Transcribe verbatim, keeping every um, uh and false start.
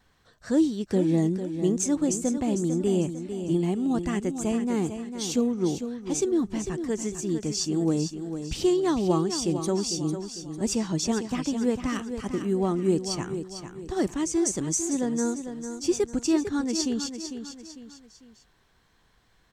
何以一个人明知会身败名裂，引来莫大的灾难、羞辱，还是没有办法克制自己的行为，偏要往险中行，而且好像压力越大，他的欲望越强？到底发生什么事了呢？其实不健康的性